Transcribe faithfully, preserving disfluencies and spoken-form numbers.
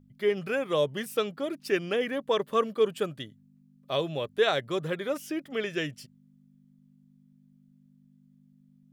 ୱିକେଣ୍ଡ୍‌ରେ ରବି ଶଙ୍କର ଚେନ୍ନାଇରେ ପରଫର୍ମ କରୁଚନ୍ତି, ଆଉ ମତେ ଆଗ ଧାଡ଼ିର ସିଟ୍ ମିଳିଯାଇଚି!